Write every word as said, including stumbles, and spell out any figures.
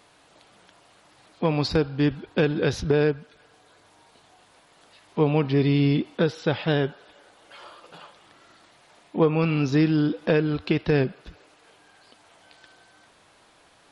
ومسبب الأسباب ومجري السحاب ومنزل الكتاب